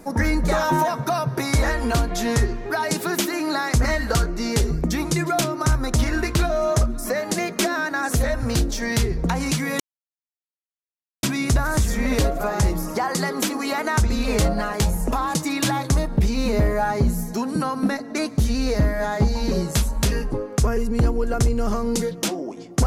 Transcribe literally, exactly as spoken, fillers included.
Green can fuck up the energy. Rifle sing like melody. Drink the rum and me kill the glow. Send it down a cemetery. I agree. We done straight vibes. Y'all them see we ain't be nice. Party like me peer eyes. Do not make the key rise. Why is me a wall and me no hungry?